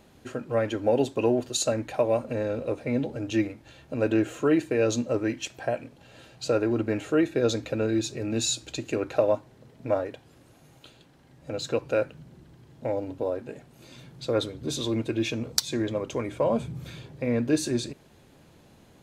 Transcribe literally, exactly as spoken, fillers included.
different range of models, but all with the same colour uh, of handle and jigging, and they do three thousand of each pattern. So there would have been three thousand canoes in this particular colour made, and it's got that on the blade there. So as we, this is limited edition series number twenty-five, and this is